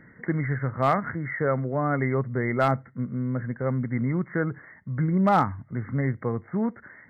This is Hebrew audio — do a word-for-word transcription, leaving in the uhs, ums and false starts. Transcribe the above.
למי ששכח היא שאמורה להיות באילת מה שנקרא מדיניות של בלימה לפני התפרצות,